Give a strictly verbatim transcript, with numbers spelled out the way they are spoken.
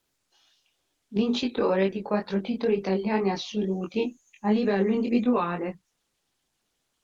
Vincitore di quattro titoli italiani assoluti a livello individuale.